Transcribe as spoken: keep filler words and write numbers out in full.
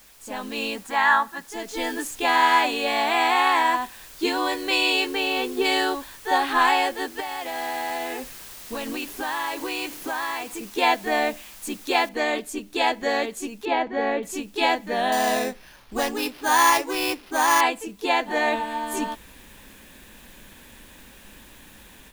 Tell me down for touching the sky, yeah. You and me, me and you, the higher the better. When we fly, we fly together, together, together, together, together. When we fly, we fly together, together.